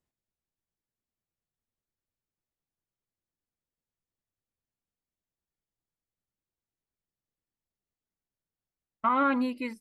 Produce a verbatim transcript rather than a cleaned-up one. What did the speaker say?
Aa, ne güzel.